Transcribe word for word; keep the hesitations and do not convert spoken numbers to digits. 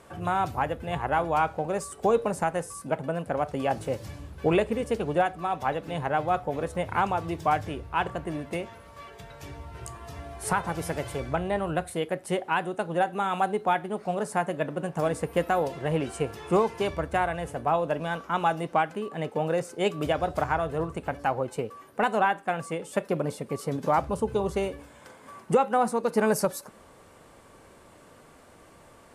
માં ભાજપને હરાવવા કોંગ્રેસ કોઈ પણ સાથે ગઠબંધન કરવા તૈયાર છે। ઉલ્લેખનીય છે કે ગુજરાતમાં ભાજપને હરાવવા કોંગ્રેસને આમ આદમી પાર્ટી આડકતરી રીતે સાથ આપી શકે છે। બંનેનું લક્ષ્ય એક જ છે। આ જોતા ગુજરાતમાં આમ આદમી પાર્ટીનું કોંગ્રેસ સાથે ગઠબંધન થવાની શક્યતાઓ રહેલી છે। જો કે પ્રચાર અને સભાઓ દરમિયાન આમ આદમી પાર્ટી અને કોંગ્રેસ એકબીજા પર પ્રહારો જરૂરથી કરતા હોય છે, પણ આ તો રાજકારણ છે, શક્ય બની શકે છે। મિત્રો, આપનું શું કહેવું છે? જો આપ નવા છો તો ચેનલને સબસ્ક્રાઈબ